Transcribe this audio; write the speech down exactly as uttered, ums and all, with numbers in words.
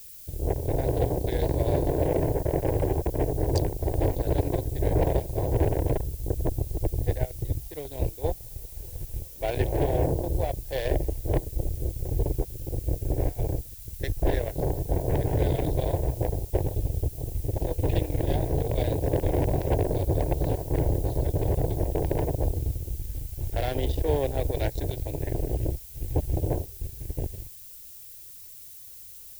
시원하고 날씨도 좋네요.